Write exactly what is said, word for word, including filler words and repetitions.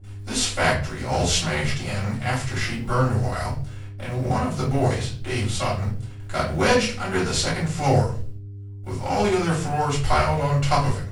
This factory all smashed in after she'd burned a while, and one of the boys, Dave Sutton, got wedged under the second floor, with all the other floors piled on top of him.